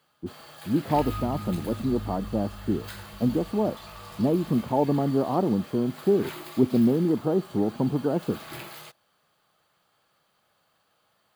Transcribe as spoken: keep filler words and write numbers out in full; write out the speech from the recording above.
You call the shots on what's in your podcast too. And guess what? Now you can call them on your auto insurance too with the Name Your Price tool from Progressive.